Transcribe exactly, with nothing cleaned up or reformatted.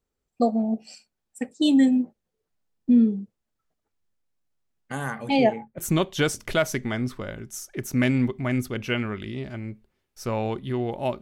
ลงสักที่นึงอืมอ่าโอเค It's not just classic menswear it's it's men menswear generally and so you